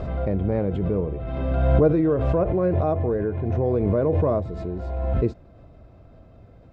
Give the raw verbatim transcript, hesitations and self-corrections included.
and manageability. Whether you're a frontline operator controlling vital processes, a